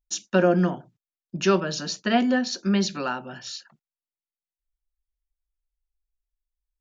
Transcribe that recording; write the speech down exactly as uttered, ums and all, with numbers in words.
però no, joves estrelles més blaves.